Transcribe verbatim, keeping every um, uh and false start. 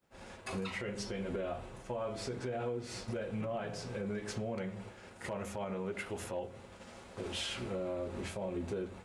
And then Trent spent about five or six hours that night and the next morning trying to find an electrical fault, which uh, we finally did.